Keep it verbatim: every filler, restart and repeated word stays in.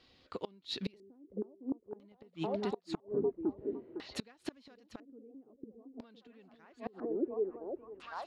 Und wir scheint auch auf eine bewegte Zukunft. Zu Gast habe ich heute zwei Kollegen aus dem Vorpommern Studienpreis.